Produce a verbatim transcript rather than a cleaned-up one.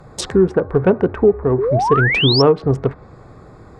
screws that prevent the tool probe from sitting too low since the